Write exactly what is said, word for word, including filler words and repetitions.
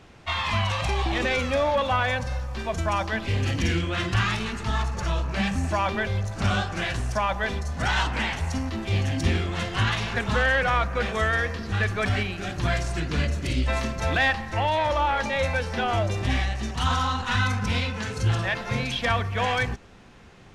In a new alliance for progress. In a new alliance for progress. Progress. Progress. Progress. Progress. In a new alliance. Convert our good words to good deeds. Good words to good deeds. Let all our neighbors know. Let all our neighbors know. That we shall join.